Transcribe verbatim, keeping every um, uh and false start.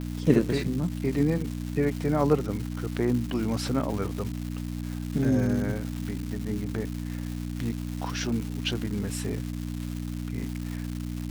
Kedi Köpe dışında. Kedinin gerektiğini alırdım. Köpeğin duymasını alırdım. Hmm. Ee, dediğim gibi bir kuşun uçabilmesi, bir